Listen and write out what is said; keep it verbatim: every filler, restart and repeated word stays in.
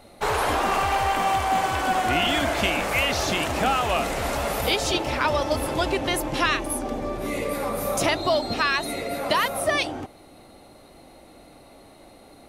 Yuki Ishikawa. Ishikawa, let's look at this pass. Tempo pass. That's a